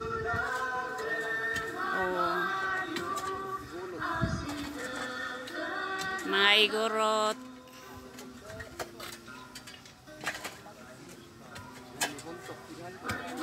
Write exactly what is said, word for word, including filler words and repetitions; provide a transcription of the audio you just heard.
Oh. Mga igorot.